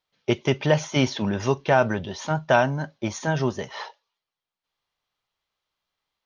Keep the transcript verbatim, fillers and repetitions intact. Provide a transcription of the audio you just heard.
étaient placés sous le vocable de sainte Anne et saint Joseph.